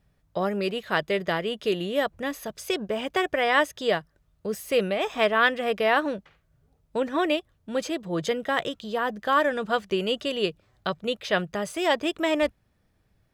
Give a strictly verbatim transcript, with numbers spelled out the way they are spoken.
और मेरी ख़ातिरदारी के लिए अपना सबसे बेहतर प्रयास किया, उससे मैं हैरान रह गया हूँ। उन्होंने मुझे भोजन का एक यादगार अनुभव देने के लिए अपनी क्षमता से अधिक मेहनत